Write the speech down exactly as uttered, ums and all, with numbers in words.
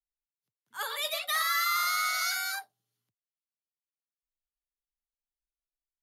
おめでとう！